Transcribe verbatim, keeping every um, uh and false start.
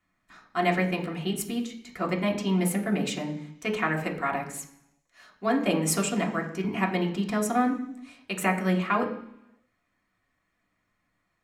on everything from hate speech to COVID nineteen misinformation to counterfeit products. One thing the social network didn't have many details on, exactly how it